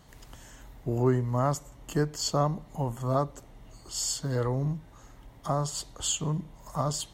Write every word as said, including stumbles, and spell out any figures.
We must get some of that serum as soon as